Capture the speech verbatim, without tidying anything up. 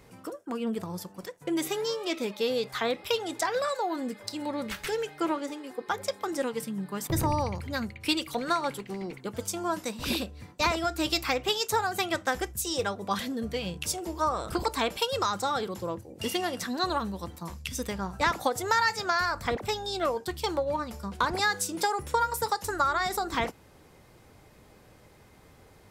막 이런 게 나왔었거든? 근데 생긴 게 되게 달팽이 잘라놓은 느낌으로 미끌미끌하게 생기고 반질반질하게 생긴 거야. 그래서 그냥 괜히 겁나가지고 옆에 친구한테 야 이거 되게 달팽이처럼 생겼다 그치? 라고 말했는데 친구가 그거 달팽이 맞아 이러더라고. 내 생각에 장난으로 한 것 같아. 그래서 내가 야 거짓말하지 마 달팽이를 어떻게 먹어 하니까 아니야 진짜로 프랑스 같은 나라에선 달